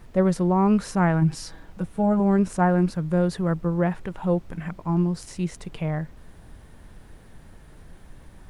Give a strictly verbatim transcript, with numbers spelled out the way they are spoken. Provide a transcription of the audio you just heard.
There was a long silence, the forlorn silence of those who are bereft of hope and have almost ceased to care.